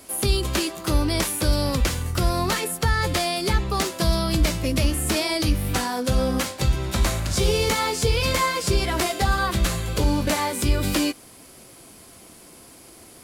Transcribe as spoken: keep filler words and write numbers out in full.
Sempre começou com a espada, ele apontou. Independência, ele falou. Gira, gira, gira ao redor. O Brasil fica.